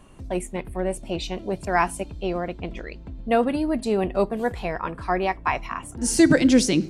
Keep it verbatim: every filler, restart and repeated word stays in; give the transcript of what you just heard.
placement for this patient with thoracic aortic injury. Nobody would do an open repair on cardiac bypass. This is super interesting.